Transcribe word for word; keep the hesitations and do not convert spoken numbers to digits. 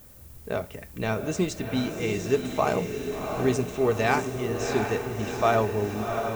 Okay, now this needs to be a zip file. The reason for that is so that the file will